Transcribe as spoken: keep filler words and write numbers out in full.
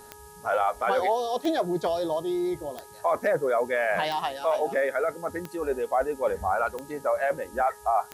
係啦，但係我我聽日會再攞啲過嚟嘅。哦，聽日仲有嘅。係啊係啊。哦 ，OK， 係啦，咁啊，聽朝你哋快啲過嚟買啦。總之就 M 零一啊。